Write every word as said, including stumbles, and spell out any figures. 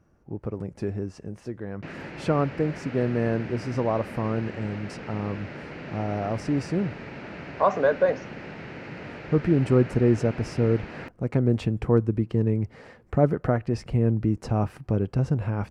we'll put a link to his Instagram. Sean, thanks again, man. This is a lot of fun, and um, uh, I'll see you soon. Awesome, man. Thanks. Hope you enjoyed today's episode. Like I mentioned toward the beginning, private practice can be tough, but it doesn't have